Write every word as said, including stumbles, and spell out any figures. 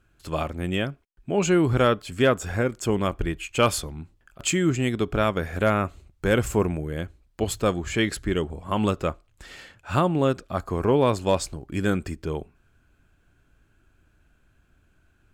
stvárnenia, môže ju hrať viac hercov naprieč časom a či už niekto práve hrá, performuje postavu Shakespearovho Hamleta, Hamlet ako rola s vlastnou identitou.